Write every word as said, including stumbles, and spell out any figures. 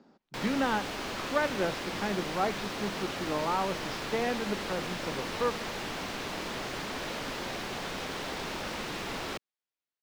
Do not credit us the kind of righteousness which would allow us to stand in the presence of a perfect